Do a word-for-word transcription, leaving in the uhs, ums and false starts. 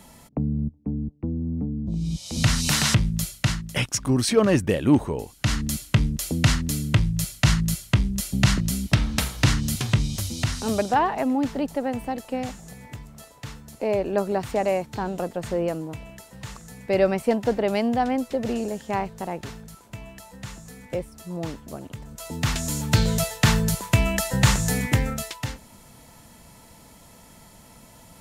Excursiones de lujo. En verdad es muy triste pensar que eh, los glaciares están retrocediendo, pero me siento tremendamente privilegiada de estar aquí. Es muy bonito.